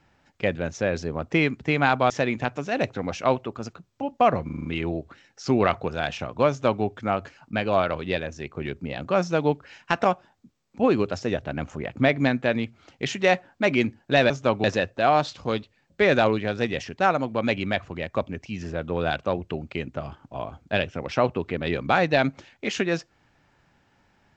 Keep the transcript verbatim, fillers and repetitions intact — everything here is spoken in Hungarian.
kedvenc szerzőm a témában. Szerint hát az elektromos autók azok baromi jó szórakozása a gazdagoknak, meg arra, hogy jelezzék, hogy ők milyen gazdagok. Hát a bolygót azt egyáltalán nem fogják megmenteni, és ugye megint legazdagok vezette azt, hogy például ugye az Egyesült Államokban megint meg fogják kapni tízezer dollárt autónként a, a elektromos autóként, mert jön Biden, és hogy ez